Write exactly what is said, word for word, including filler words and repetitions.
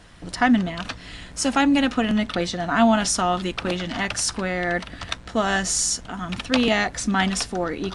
the time in math. So if I'm going to put in an equation and I want to solve the equation x squared plus um, three x minus four equals